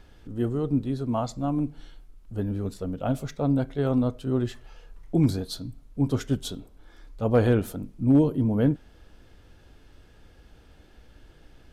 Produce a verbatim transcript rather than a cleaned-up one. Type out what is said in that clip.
Wir würden diese Maßnahmen, wenn wir uns damit einverstanden erklären, natürlich umsetzen, unterstützen, dabei helfen. Nur im Moment